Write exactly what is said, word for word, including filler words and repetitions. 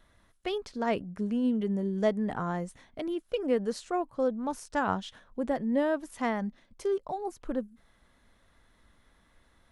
Faint light gleamed in the leaden eyes, and he fingered the straw-coloured moustache with that nervous hand till he almost put a